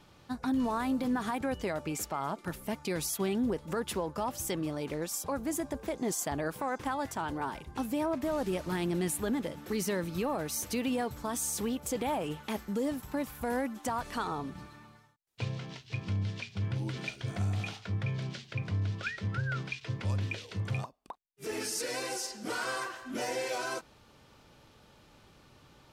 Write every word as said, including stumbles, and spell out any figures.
Unwind in the Hydrotherapy Spa, perfect your swing with virtual golf simulators, or visit the fitness center for a Peloton ride. Availability at Langham is limited. Reserve your Studio Plus suite today at live preferred dot com. This is my layup.